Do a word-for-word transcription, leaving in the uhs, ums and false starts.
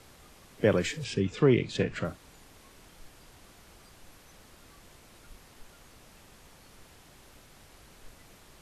Bellish c three, et cetera.